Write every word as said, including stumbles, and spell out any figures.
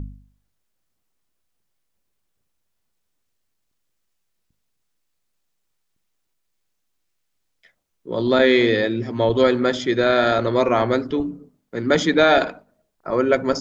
والله الموضوع المشي ده انا مره عملته. المشي ده اقول لك مثلا